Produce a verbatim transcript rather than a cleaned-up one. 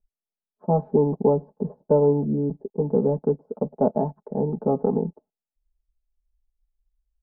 Fasing was the spelling used in the records of the Afghan government.